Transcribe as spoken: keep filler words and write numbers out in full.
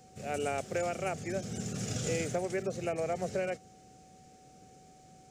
a la prueba rápida. Eh, estamos viendo si la logramos traer aquí.